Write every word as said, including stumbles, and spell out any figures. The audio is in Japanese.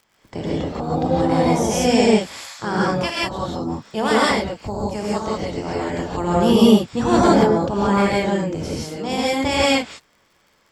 ってることもあるし、あの結構そのいわゆる高級ホテルと言われるところに日本でも泊まれるんですよね。で